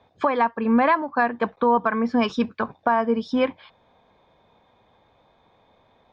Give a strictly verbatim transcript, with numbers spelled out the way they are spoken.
Fue la primera mujer que obtuvo permiso en Egipto para dirigir